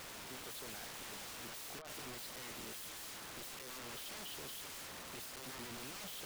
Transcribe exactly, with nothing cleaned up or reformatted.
di personaggi, i quattro misteri, mistero del sensus, mistero luminoso,